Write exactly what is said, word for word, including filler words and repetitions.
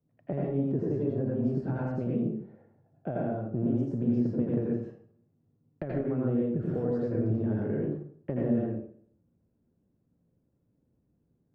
any decision that needs to pass me uh, needs to be submitted every Monday before seventeen hundred, and then